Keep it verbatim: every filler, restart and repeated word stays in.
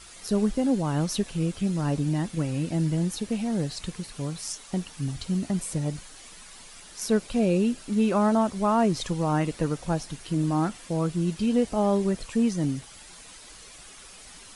So within a while Sir Kay came riding that way, and then Sir Gaheris took his horse and met him and said, Sir Kay, ye are not wise to ride at the request of King Mark, for he dealeth all with treason.